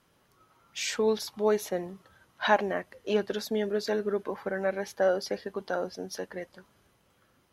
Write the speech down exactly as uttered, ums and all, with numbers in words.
Schulze, Boysen, Harnack y otros miembros del grupo fueron arrestados y ejecutados en secreto.